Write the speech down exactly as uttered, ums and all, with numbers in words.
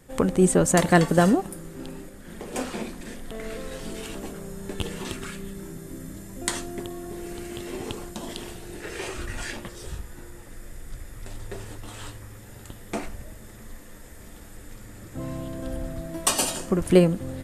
ఇప్పుడు తీసి ఒకసారి కలుపుదాము. ఇప్పుడు ఫ్లేమ్